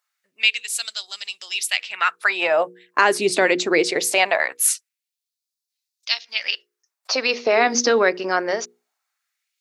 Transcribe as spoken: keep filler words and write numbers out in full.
maybe the, some of the limiting beliefs that came up for you as you started to raise your standards? Definitely. To be fair, I'm still working on this.